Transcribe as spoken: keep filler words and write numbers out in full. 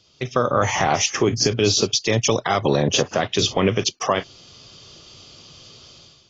cipher or hash to exhibit a substantial avalanche effect as one of its prime